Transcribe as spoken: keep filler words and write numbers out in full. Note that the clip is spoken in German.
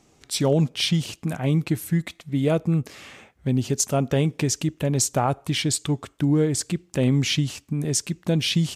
Abstraktionsschichten eingefügt werden. Wenn ich jetzt dran denke, es gibt eine statische Struktur, es gibt Dämmschichten, es gibt dann Schichten,